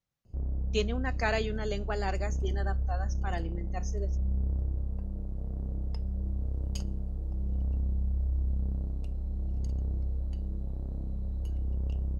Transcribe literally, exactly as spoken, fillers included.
Tiene una cara y una lengua largas bien adaptadas para alimentarse de